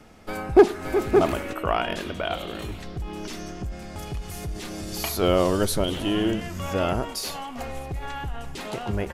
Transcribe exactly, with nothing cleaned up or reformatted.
I'm like crying in the bathroom. So we're just gonna do that. Make